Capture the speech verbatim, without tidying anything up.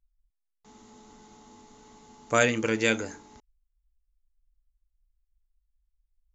парень бродяга